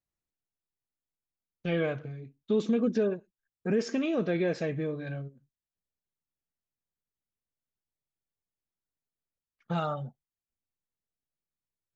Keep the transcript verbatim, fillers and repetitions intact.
सही बात है। तो उसमें कुछ रिस्क नहीं होता क्या एस आई पी वगैरह में? हाँ।